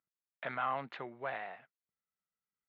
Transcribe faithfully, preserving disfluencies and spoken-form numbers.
Amount to wear.